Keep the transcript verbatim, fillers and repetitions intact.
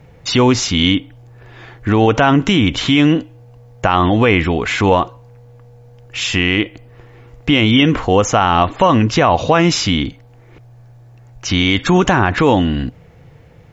休息，汝当谛听，当为汝说。十，便因菩萨奉教欢喜，及诸大众